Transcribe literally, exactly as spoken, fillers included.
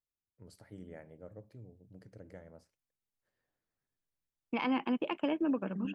مستحيل يعني، جربتي وممكن ترجعي مثلا؟ لا، انا انا في اكلات ما بجربهاش